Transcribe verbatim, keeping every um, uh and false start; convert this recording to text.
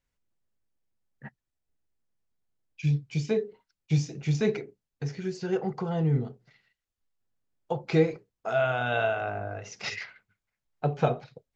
Tu, tu sais, tu sais, tu sais que. Est-ce que je serais encore un humain? Ok. Euh, est-ce que... Attends.